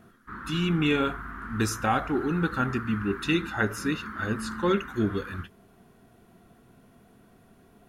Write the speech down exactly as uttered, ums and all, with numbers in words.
Die mir bis dato unbekannte Bibliothek hat sich als Goldgrube ent